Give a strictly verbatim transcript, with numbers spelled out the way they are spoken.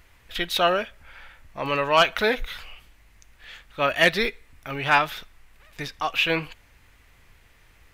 Sorry, I'm going to right click, go edit, and we have this option